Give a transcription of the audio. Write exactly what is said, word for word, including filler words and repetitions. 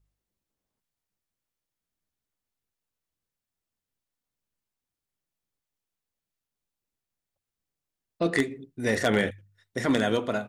Ok, déjame, déjame la veo para,